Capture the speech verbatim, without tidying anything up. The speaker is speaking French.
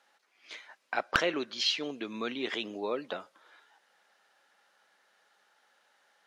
Après l'audition de Molly Ringwald,